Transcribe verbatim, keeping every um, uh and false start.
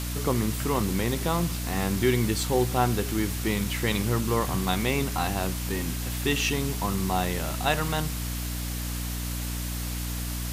coming through on the main account, and during this whole time that we've been training Herblore on my main, I have been fishing on my uh, Eiderman.